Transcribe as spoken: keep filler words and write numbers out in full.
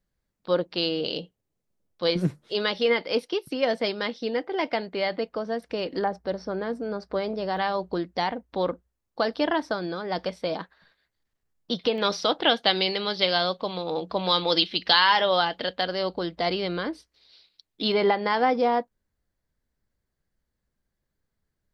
porque, pues, imagínate, es que sí, o sea, imagínate la cantidad de cosas que las personas nos pueden llegar a ocultar por cualquier razón, ¿no? La que sea. Y que nosotros también hemos llegado como, como a modificar o a tratar de ocultar y demás. Y de la nada ya